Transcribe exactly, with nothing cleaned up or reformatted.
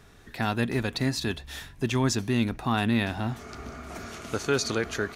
car they'd ever tested. The joys of being a pioneer, huh? The first electric